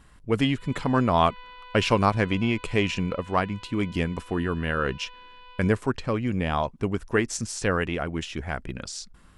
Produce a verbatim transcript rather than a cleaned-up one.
Whether you can come or not, I shall not have any occasion of writing to you again before your marriage, and therefore tell you now that with great sincerity I wish you happiness.